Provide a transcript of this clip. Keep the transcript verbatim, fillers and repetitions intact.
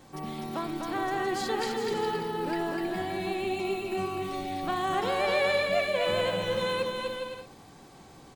Van thuis een gelukkig leven, waarin